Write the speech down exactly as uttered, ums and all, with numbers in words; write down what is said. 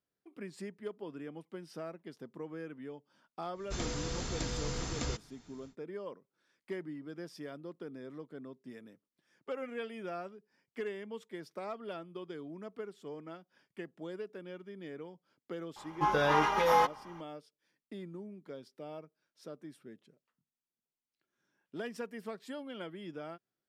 En principio podríamos pensar que este proverbio habla del mismo perezoso del versículo anterior, que vive deseando tener lo que no tiene. Pero en realidad creemos que está hablando de una persona que puede tener dinero, pero sigue teniendo más y más y nunca estar satisfecha. La insatisfacción en la vida